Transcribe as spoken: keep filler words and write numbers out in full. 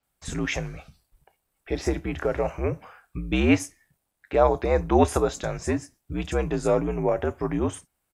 Solution में। फिर से रिपीट कर रहा हूँ, बेस क्या होते हैं? दो substances which when dissolve in water produce